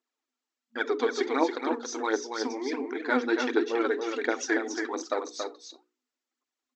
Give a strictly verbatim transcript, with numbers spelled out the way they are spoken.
Это тот сигнал, который посылается всему миру при каждой очередной ратификации римского статуса.